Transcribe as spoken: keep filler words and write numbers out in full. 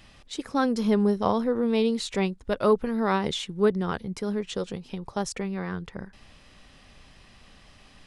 She clung to him with all her remaining strength, but open her eyes she would not until her children came clustering around her.